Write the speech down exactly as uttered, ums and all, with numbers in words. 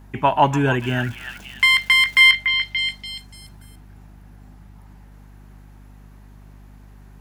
I'll, I'll do that again.